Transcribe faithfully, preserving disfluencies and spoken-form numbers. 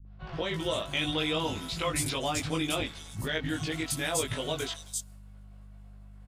Puebla and Leon starting July twenty-ninth. Grab your tickets now at Columbus.